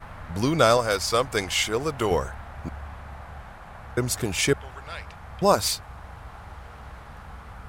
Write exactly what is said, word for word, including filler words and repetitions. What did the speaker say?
Blue Nile has something she'll adore. Items can ship overnight. Plus,